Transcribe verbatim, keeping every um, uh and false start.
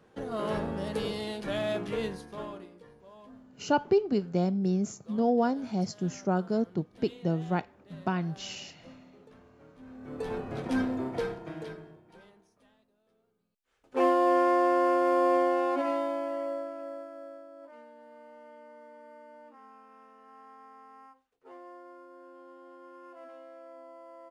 Shopping with them means no one has to struggle to pick the right bunch.